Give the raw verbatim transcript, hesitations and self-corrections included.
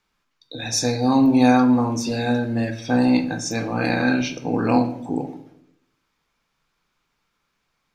La Seconde Guerre mondiale met fin à ses voyages au long cours.